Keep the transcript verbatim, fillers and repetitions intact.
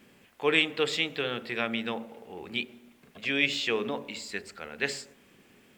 コリント信徒への手紙のにじゅういっ章の一節からです。